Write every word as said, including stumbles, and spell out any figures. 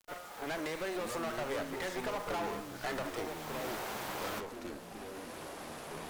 And our neighbor is also not aware. It has become a crowd kind of thing.